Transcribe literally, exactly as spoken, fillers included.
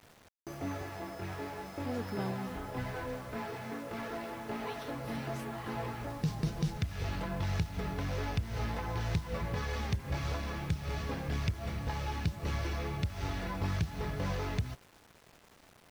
look lonely. We can fix that.